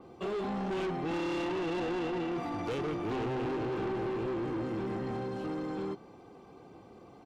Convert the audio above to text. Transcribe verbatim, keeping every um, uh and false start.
Мой Бог дорогой.